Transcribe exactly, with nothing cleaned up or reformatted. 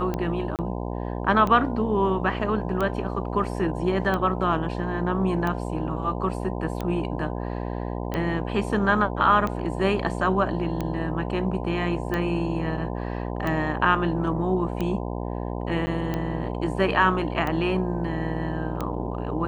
أوي، جميل أوي. أنا برضو بحاول دلوقتي أخد كورس زيادة برضو علشان أنمي نفسي، اللي هو كورس التسويق ده، آه، بحيث إن أنا أعرف إزاي أسوق للمكان بتاعي، إزاي آه، آه، أعمل نمو فيه، آه، إزاي أعمل إعلان آه،